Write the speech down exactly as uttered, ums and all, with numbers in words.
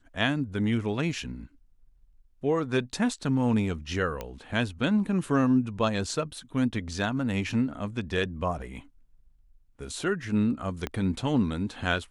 and the mutilation. For the testimony of Gerald has been confirmed by a subsequent examination of the dead body. The surgeon of the cantonment has